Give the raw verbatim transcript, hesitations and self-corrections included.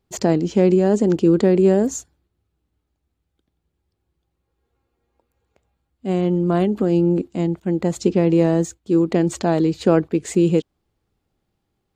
stylish ideas and cute ideas and mind-blowing and fantastic ideas, cute and stylish short pixie hair.